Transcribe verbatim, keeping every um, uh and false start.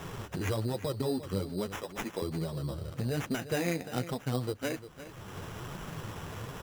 J'en vois pas d'autres voies de sortie pour le gouvernement. Et là, ce matin, en conférence de presse,